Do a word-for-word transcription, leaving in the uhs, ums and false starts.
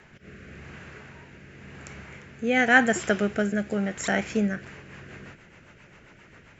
я рада с тобой познакомиться афина